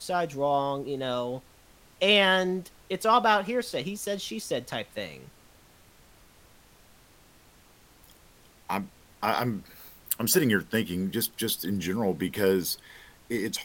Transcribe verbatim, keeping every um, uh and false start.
side's wrong, you know, and it's all about hearsay. He said, she said type thing. I'm, I'm, I'm sitting here thinking just, just in general, because it's